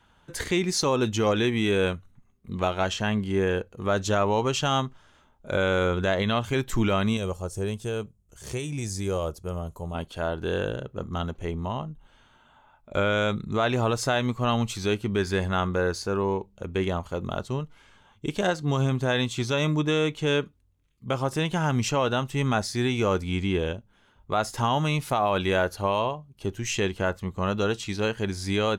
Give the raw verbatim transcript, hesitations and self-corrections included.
خیلی سوال جالبیه و قشنگیه و جوابش هم در این حال خیلی طولانیه، به خاطر اینکه خیلی زیاد به من کمک کرده، به من پیمان. ولی حالا سعی میکنم اون چیزایی که به ذهنم برسه رو بگم خدمتون. یکی از مهمترین چیزا این بوده که به خاطر اینکه همیشه آدم توی مسیر یادگیریه و از تمام این فعالیت‌ها که تو شرکت میکنه داره چیزهای خیلی زیاد